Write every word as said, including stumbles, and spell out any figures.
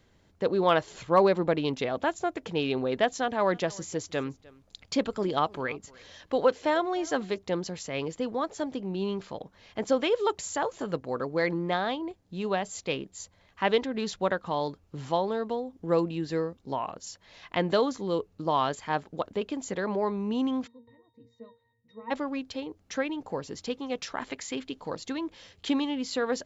that we want to throw everybody in jail. That's not the Canadian way. That's not how our justice system typically operates. But what families of victims are saying is they want something meaningful. And so they've looked south of the border, where nine U S states have introduced what are called vulnerable road user laws. And those lo- laws have what they consider more meaningful penalties. So driver retain- training courses, taking a traffic safety course, doing community service